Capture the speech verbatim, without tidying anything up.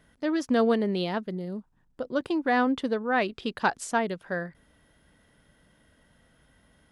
There was no one in the avenue, but looking round to the right he caught sight of her.